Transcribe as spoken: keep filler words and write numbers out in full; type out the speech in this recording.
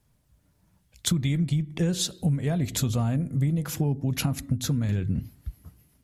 Zudem gibt es, um ehrlich zu sein, wenig frohe Botschaften zu melden.